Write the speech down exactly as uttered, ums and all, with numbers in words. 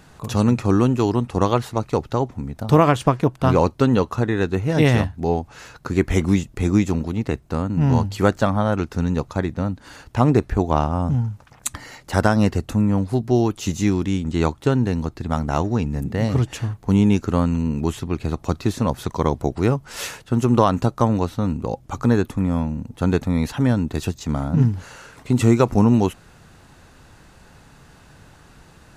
저는 결론적으로는 돌아갈 수밖에 없다고 봅니다. 돌아갈 수밖에 없다. 어떤 역할이라도 해야죠. 예. 뭐 그게 백의, 백의 종군이 됐든 음. 뭐 기왓장 하나를 드는 역할이든 당 대표가 음. 자당의 대통령 후보 지지율이 이제 역전된 것들이 막 나오고 있는데 그렇죠. 본인이 그런 모습을 계속 버틸 수는 없을 거라고 보고요. 전 좀 더 안타까운 것은 박근혜 대통령 전 대통령이 사면되셨지만 음. 저희가 보는 모습